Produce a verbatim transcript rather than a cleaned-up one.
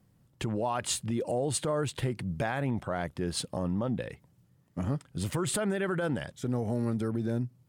to watch the All-Stars take batting practice on Monday. Uh-huh. It was the first time they'd ever done that. So no home run derby then?